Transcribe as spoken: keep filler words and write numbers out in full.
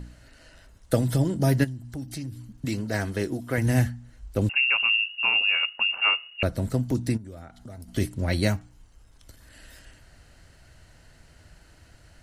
Tổng thống Biden Putin điện đàm về Ukraine. Tổng và Tổng thống Putin dọa đoạn tuyệt ngoại giao.